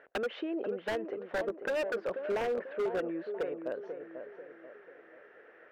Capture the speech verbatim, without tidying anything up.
a machine invented for the purpose of flying through the newspapers.